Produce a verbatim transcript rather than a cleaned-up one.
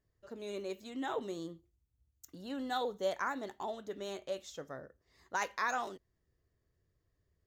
community, if you know me, you know that I'm an on-demand extrovert. Like, I don't